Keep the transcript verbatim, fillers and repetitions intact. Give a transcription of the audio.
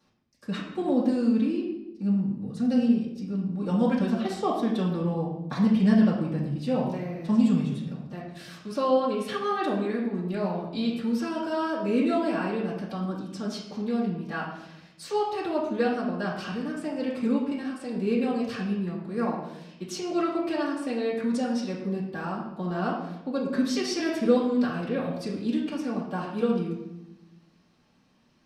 그 학부모들이 지금 뭐 상당히 지금 뭐 영업을 더 이상 할 수 없을 정도로 많은 비난을 받고 있다는 얘기죠? 네. 정리 좀 해주세요. 네. 우선 이 상황을 정리를 해보면요. 이 교사가 네 명의 아이를 맡았던 건 이천십구 년입니다. 수업 태도가 불량하거나 다른 학생들을 괴롭히는 학생 네 명의 담임이었고요. 이 친구를 폭행한 학생을 교장실에 보냈다거나 혹은 급식실에 들어놓은 아이를 억지로 일으켜 세웠다. 이런 이유.